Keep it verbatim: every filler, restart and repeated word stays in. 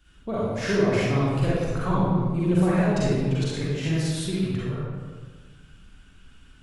Well, sure, I should not have kept her calm, even if I had taken just to get a chance of speaking to her.